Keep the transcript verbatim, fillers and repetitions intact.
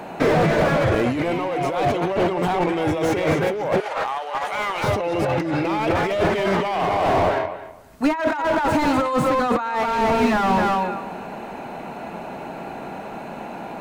And you didn't know exactly what's going to happen, as I said before. Our parents told us, do not get involved. We had about, about ten rules to go by, you know.